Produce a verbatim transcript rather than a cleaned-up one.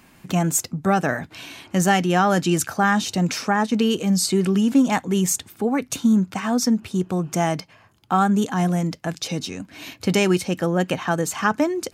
against brother. His ideologies clashed and tragedy ensued, leaving at least fourteen thousand people dead on the island of Jeju. Today we take a look at how this happened